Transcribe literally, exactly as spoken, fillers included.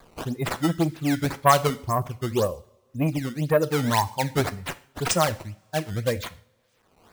and introducing to you this vibrant part of the world, leaving an indelible mark on business, society, and innovation.